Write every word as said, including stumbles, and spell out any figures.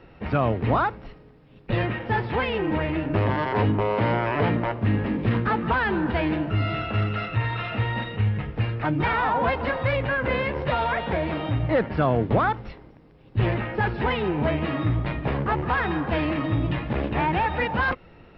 The what? It's a swing ring. A fun thing. And now it's your favorite store thing. It's a what? It's a swing ring. A fun thing. And everybody...